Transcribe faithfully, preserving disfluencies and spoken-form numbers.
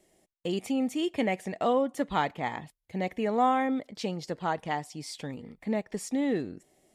A T and T connects an ode to podcasts. Connect the alarm, change the podcast you stream. Connect the snooze,